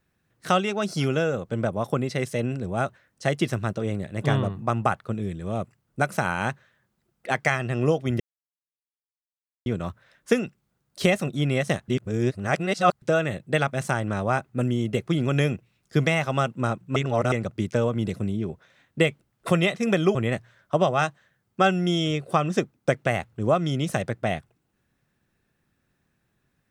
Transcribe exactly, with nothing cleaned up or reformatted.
เขาเรียกว่าฮีลเลอร์เป็นแบบว่าคนที่ใช้เซนส์หรือว่าใช้จิตสัมผัสตัวเองเนี่ยในการแบบบำบัดคนอื่นหรือว่ารักษาอาการทางโลกวิญญาณอยู่เนาะซึ่งเคสของอีเนสเนี่ยดีมือนักเนชั่นเตอร์เนี่ยได้รับแอสไซน์มาว่ามันมีเด็กผู้หญิงคนนึงคือแม่เขามามาเรียนเรียนกับปีเตอร์ว่ามีเด็กคนนี้อยู่เด็กคนนี้ซึ่งเป็นลูกคนนี้เนี่ยเขาบอกว่ามันมีความรู้สึกแปลกๆหรือว่ามีนิสัยแปลก